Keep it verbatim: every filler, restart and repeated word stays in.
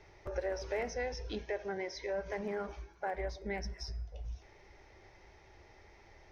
tres veces y permaneció detenido varios meses.